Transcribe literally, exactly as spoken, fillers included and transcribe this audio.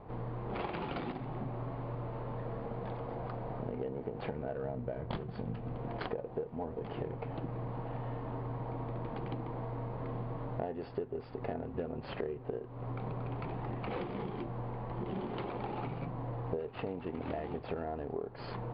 And again, you can turn that around backwards and it's got a bit more of a kick. I just did this to kind of demonstrate that that changing the magnets around it works.